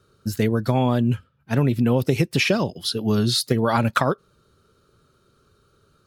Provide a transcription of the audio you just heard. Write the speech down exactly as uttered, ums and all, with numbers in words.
They were gone. I don't even know if they hit the shelves. It was, they were on a cart.